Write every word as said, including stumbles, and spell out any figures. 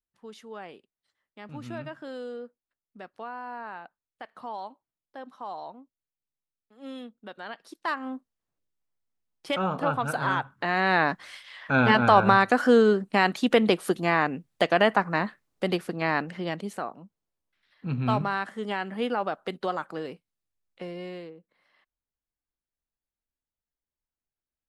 ผู้ช่วยงานผู้อือหือช่วยก็คือแบบว่าจัดของเติมของอืมแบบนั้นอะคิดตังค์เช็ดอ่าอ่าทำความฮะอ่าสะอาดอ่าอ่าอ่างานต่อมาก็คืองานที่เป็นเด็กฝึกงานแต่ก็ได้ตังค์นะเป็นเด็กฝึกงานคืองานที่สองอือหือต่อมาคืองานที่เราแบบเป็นตัวหลักเลยเออ